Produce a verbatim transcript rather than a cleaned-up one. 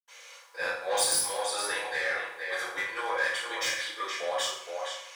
There was a small thing there with a window at which people watched.